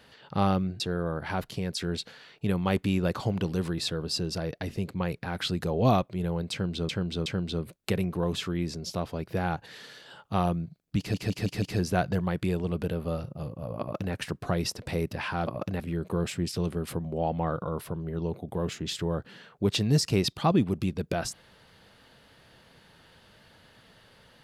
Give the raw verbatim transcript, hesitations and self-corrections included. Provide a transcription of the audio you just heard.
um, or have cancers, you know, might be like home delivery services. I, I think might actually go up, you know, in terms of terms of terms of getting groceries and stuff like that. Um, because, because that there might be a little bit of a, a an extra price to pay to have, have your groceries delivered from Walmart or from your local grocery store, which in this case probably would be the best.